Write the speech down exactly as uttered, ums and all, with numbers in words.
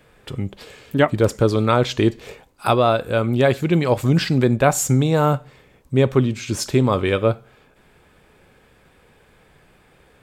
und ja. wie das Personal steht. Aber ähm, ja, ich würde mir auch wünschen, wenn das mehr, mehr politisches Thema wäre.